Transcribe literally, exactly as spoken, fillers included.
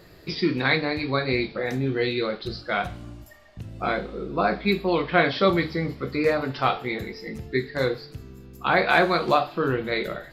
To nine ninety-one A brand new radio I just got. Uh, a lot of people are trying to show me things, but they haven't taught me anything because I, I went a lot further than they are.